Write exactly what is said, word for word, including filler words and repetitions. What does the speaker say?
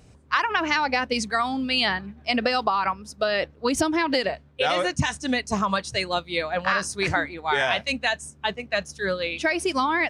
I don't know how I got these grown men into bell bottoms, but we somehow did it. It that is was, a testament to how much they love you and what I, a sweetheart you are. Yeah. I think that's I think that's truly. Tracy Lawrence